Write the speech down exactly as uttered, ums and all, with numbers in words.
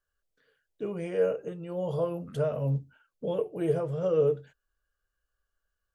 to hear in your hometown what we have heard